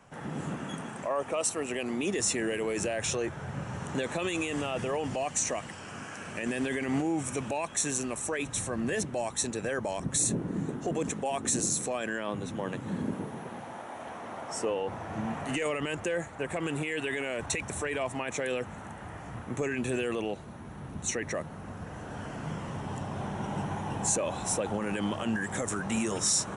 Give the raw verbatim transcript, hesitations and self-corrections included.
Our customers are going to meet us here right away, actually. They're coming in uh, their own box truck. And then they're going to move the boxes and the freight from this box into their box. A whole bunch of boxes flying around this morning. So, you get what I meant there? They're coming here, they're going to take the freight off my trailer and put it into their little straight truck. So, it's like one of them undercover deals.